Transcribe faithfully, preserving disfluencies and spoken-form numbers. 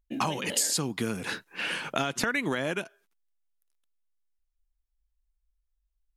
Oh, later. It's so good. Uh, Turning Red.